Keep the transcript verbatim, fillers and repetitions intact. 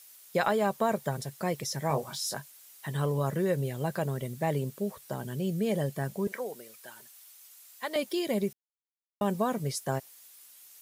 ja ajaa partaansa kaikessa rauhassa. Hän haluaa ryömiä lakanoiden väliin puhtaana niin mieleltään kuin ruumiltaan. Hän ei kiirehdi, vaan varmistaa,